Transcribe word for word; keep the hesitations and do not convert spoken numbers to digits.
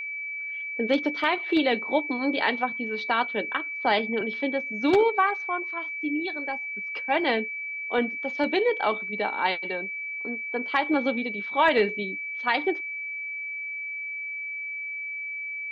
Dann sehe ich total viele Gruppen, die einfach diese Statuen abzeichnen und ich finde es sowas von faszinierend, dass sie das können und das verbindet auch wieder einen und dann teilt man so wieder die Freude. Sie zeichnet